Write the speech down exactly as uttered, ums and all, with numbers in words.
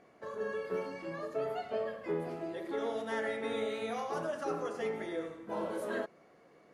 If you'll marry me, all others I'll forsake for you.